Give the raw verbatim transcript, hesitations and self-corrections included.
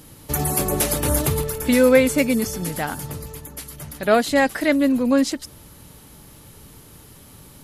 비오에이 세계뉴스입니다. 러시아 크렘린궁은 십